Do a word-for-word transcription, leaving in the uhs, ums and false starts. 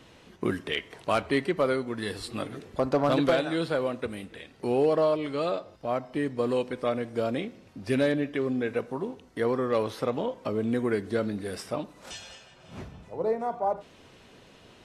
Will take. పార్టీకి పదవి కూడా చేస్తున్నారు. కొంతమంది values I want to maintain. Overall గా పార్టీ బలోపేతానికి గాని జెన్యూనిటీ ఉండేటప్పుడు ఎవరు అవసరమో అవన్నీ కూడా ఎగ్జామిన్ చేస్తాం. ఎవరైనా పార్టీ